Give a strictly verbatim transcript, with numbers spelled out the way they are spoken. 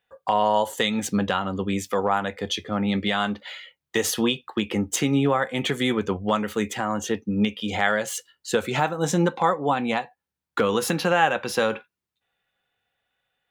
all things Madonna, Louise, Veronica, Ciccone, and beyond. This week, we continue our interview with the wonderfully talented Nikki Harris. So if you haven't listened to part one yet, go listen to that episode.